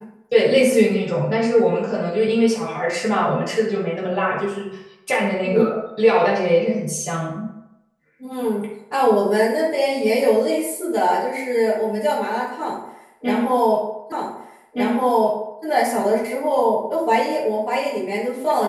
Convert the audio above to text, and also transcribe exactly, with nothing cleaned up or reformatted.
对，类似于那种，但是我们可能就因为小孩儿吃嘛，我们吃的就没那么辣，就是蘸着那个料，但是也是很香。嗯，啊，我们那边也有类似的，就是我们叫麻辣烫，然嗯后烫，然嗯。后真的小的时候都怀疑，我怀疑里面都放了。